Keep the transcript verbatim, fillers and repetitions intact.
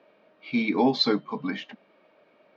He also published